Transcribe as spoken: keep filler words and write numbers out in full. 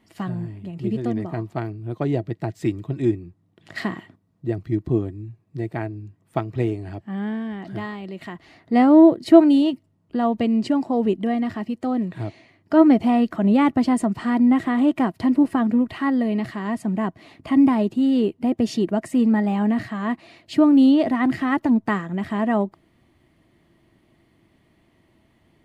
ฟังอย่างที่พี่ต้นบอกในการฟังแล้วก็อย่าไปตัดสินคนอื่นค่ะอย่างผิวเผินในการฟังเพลงครับอ่าได้เลยค่ะแล้วช่วงนี้เราเป็นช่วงโควิดด้วยนะคะพี่ต้นครับก็หมายแพรขออนุญาตประชาสัมพันธ์นะคะให้กับท่านผู้ฟังทุกท่านเลยนะคะสำหรับท่านใดที่ได้ไปฉีดวัคซีนมาแล้วนะคะช่วงนี้ร้านค้าต่างๆนะคะเรา